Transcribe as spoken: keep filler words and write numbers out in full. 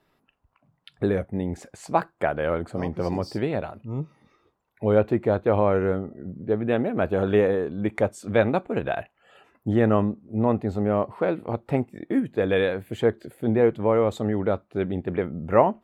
löpningssvacka där jag liksom ja, inte precis. var motiverad. Mm. Och jag tycker att jag har, jag vill med mig att jag har lyckats vända på det där. Genom någonting som jag själv har tänkt ut eller försökt fundera ut vad det var som gjorde att det inte blev bra.